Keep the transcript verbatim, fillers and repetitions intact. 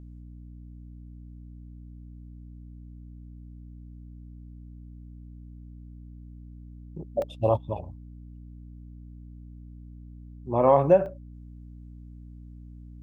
بصراحة مرة واحدة.